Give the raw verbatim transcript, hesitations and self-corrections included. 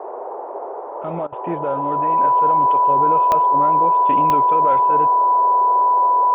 اما استیو در مورد این اثر متقابل خاص به من گفت که این دکتر بر سر